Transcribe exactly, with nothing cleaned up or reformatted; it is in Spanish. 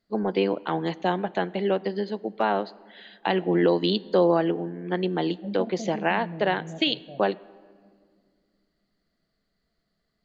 Como te digo, aún estaban bastantes lotes desocupados, algún lobito, algún animalito que se Entonces, como arrastra, sí, una cual,